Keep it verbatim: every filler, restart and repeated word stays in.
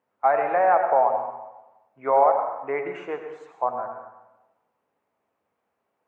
I rely upon your ladyship's honour.